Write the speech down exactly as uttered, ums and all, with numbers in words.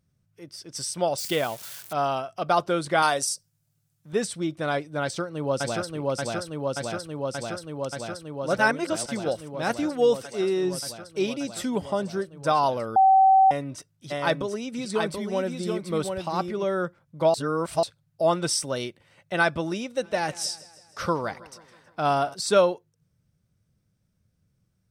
it's it's a small scale uh, about those guys this week than I than I certainly was. I last certainly week. was. I last certainly was. I certainly was. I certainly was. I certainly was. Let me go Matthew Wolff. Matthew Wolff is eighty two hundred dollars, and I believe he's going to be one of the most popular golfers on the slate, and I believe that that's correct. Uh, so.